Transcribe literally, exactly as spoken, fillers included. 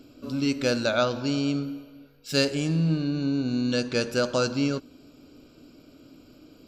فضلك العظيم فإنك تقدر